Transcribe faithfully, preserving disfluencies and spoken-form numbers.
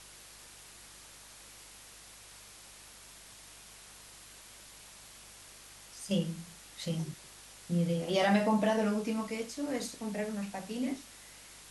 Sí, sí, ni idea. Y ahora me he comprado, lo último que he hecho es comprar unos patines